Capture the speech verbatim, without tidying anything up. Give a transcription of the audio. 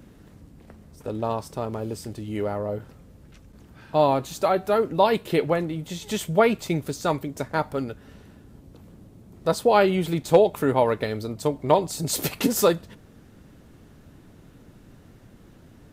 It's the last time I listen to you, Arrow. Oh, just I don't like it when you just just waiting for something to happen. That's why I usually talk through horror games and talk nonsense, because I